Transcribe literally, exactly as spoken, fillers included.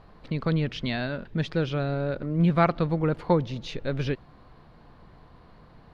Niekoniecznie. Myślę, że nie warto w ogóle wchodzić w życie.